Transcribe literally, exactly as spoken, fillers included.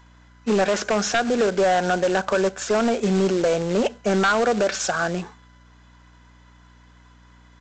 Il responsabile odierno della collezione I Millenni è Mauro Bersani.